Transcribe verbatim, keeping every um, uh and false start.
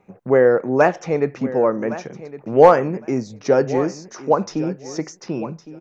where left-handed people are mentioned. One is Judges twenty sixteen.